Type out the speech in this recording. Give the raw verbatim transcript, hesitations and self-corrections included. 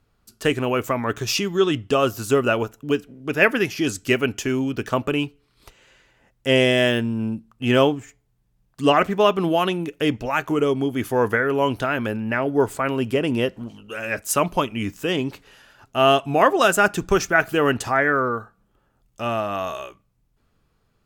taken away from her, because she really does deserve that with, with, with everything she has given to the company. And, you know, a lot of people have been wanting a Black Widow movie for a very long time, and now we're finally getting it at some point, you think. Uh, Marvel has had to push back their entire uh,